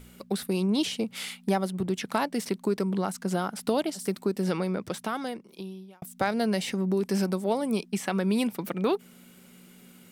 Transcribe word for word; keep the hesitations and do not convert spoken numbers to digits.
у своїй ніші. Я вас буду чекати. Слідкуйте, будь ласка, за сторіс, слідкуйте за моїми постами. І я впевнена, що ви будете задоволені. І саме мій інфопродукт